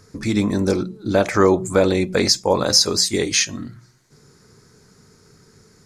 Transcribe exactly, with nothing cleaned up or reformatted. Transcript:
competing in the Latrobe Valley Baseball Association.